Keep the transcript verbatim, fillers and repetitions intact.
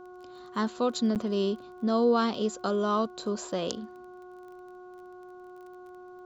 Unfortunately, no one is allowed to say.